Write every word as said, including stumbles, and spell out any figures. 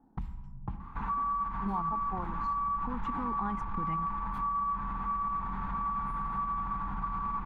Marcopolis, Portugal ice pudding.